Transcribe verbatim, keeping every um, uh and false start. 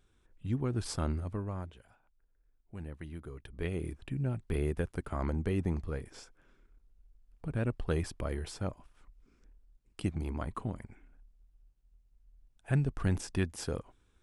You are the son of a Raja. Whenever you go to bathe, do not bathe at the common bathing place, but at a place by yourself. Give me my coin." And the prince did so.